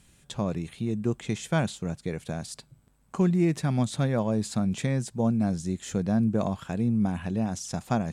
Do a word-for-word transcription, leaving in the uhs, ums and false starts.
تاریخی دو کشور صورت گرفته است. کلیه تماس‌های آقای سانچز با نزدیک شدن به آخرین مرحله از سفرش